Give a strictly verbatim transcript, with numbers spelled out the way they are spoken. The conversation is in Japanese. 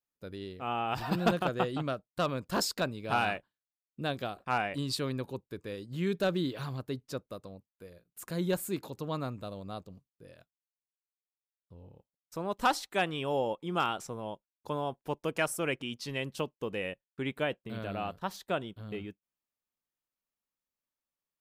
たり、あ自分の中で今多分確かにが、はい、なんか印象に残ってて、はい、言うたびあまた言っちゃったと思って使いやすい言葉なんだろうなと思って、そうその確かにを今そのこのポッドキャスト歴いちねんちょっとで振り返ってみたら、うん、確かにって言って、